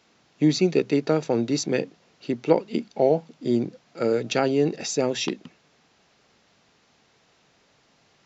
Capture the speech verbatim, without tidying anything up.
using the data from this map he plotted it all in a giant Excel sheet